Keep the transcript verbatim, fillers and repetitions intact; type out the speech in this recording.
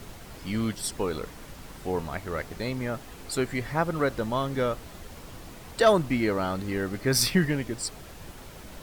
Huge spoiler for My Hero Academia. So if you haven't read the manga, don't be around here because you're gonna get